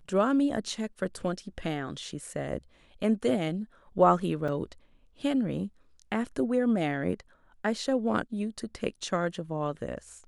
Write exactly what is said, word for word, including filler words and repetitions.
"Draw me a check for twenty pounds, she said, and then, while he wrote, "Henry, after we're married, I shall want you to take charge of all this."